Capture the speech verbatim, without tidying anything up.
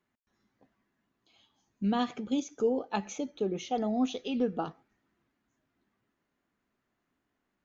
Mark Briscoe accepte le challenge et le bat.